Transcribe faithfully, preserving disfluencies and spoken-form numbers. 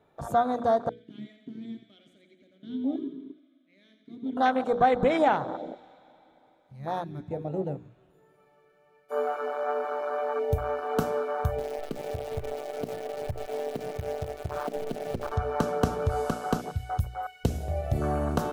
Song entitled namin kay Bay Bea. Yan, Mafia Malulam.